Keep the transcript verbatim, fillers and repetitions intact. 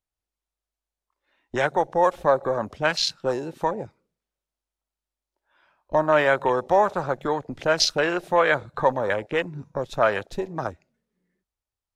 Jeg går bort for at gøre en plads rede for jer. Og når jeg er gået bort og har gjort en plads rede for jer, kommer jeg igen og tager jer til mig.